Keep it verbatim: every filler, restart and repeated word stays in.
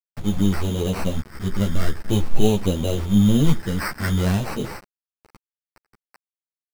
de desvalorização do trabalho por conta das muitas ameaças,